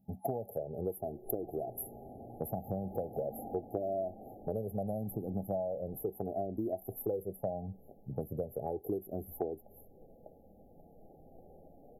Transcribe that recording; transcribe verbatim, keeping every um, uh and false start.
een koortrein. En dat zijn takeaways. Dat zijn gewoon takeaways. Maar dan is mijn naam natuurlijk nog wel een soort van een R en B-achtig flavor van. Dat je denkt, oude clips enzovoort.